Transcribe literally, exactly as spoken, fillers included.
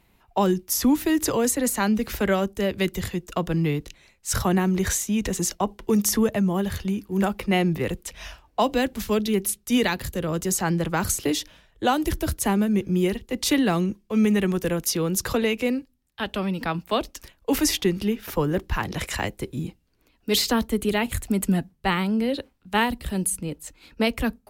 Allzu viel zu unserer Sendung verraten will ich heute aber nicht. Es kann nämlich sein, dass es ab und zu einmal ein bisschen unangenehm wird. Aber bevor du jetzt direkt den Radiosender wechselst, lande ich doch zusammen mit mir, der Jill Lang, und meiner Moderationskollegin Dominik Amport auf ein Stündchen voller Peinlichkeiten ein. Wir starten direkt mit einem Banger. Wer könnte es nicht? Wir haben gerade